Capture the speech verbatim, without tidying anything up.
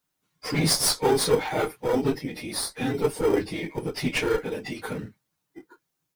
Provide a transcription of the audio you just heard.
Priests also have all the duties and authority of a teacher and a deacon.